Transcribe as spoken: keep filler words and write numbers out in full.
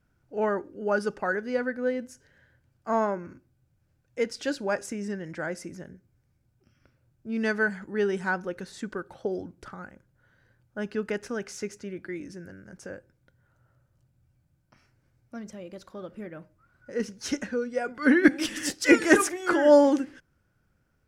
or was a part of the Everglades, um, it's just wet season and dry season. You never really have like a super cold time. Like you'll get to like sixty degrees and then that's it. Let me tell you, it gets cold up here though. It's, oh yeah, bro. It gets cold.